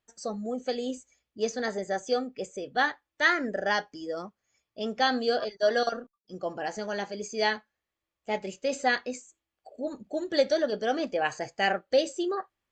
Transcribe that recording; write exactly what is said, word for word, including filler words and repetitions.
sos muy feliz y es una sensación que se va tan rápido. En cambio, el dolor, en comparación con la felicidad, la tristeza es cum- cumple todo lo que promete. Vas a estar pésimo